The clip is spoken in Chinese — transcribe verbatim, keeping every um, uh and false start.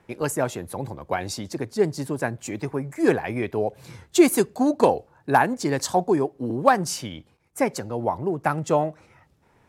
二四要选总统的关系，这个认知作战绝对会越来越多。这次 Google 拦截了超过有五万起，在整个网络当中